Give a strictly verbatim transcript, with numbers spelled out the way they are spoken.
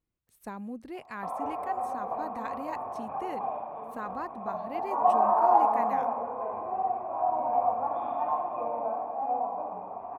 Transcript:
ᱥᱟᱹᱢᱩᱫ ᱨᱮ ᱟᱹᱨᱥᱤ ᱞᱮᱠᱟᱱ ᱥᱟᱯᱷᱟ ᱫᱟᱜ ᱨᱮᱭᱟᱜ ᱪᱤᱛᱟᱹᱨ ᱥᱟᱵᱟᱫ ᱵᱟᱦᱨᱮ ᱨᱮ ᱪᱚᱢᱠᱟᱣ ᱞᱮᱠᱟᱱᱟᱜ ᱾